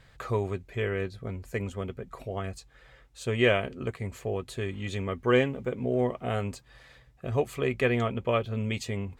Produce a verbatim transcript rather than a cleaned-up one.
COVID period when things went a bit quiet. So yeah, looking forward to using my brain a bit more and hopefully getting out and about and meeting